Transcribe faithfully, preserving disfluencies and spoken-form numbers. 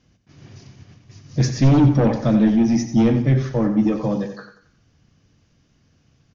Extremely important uses the M P four video codec.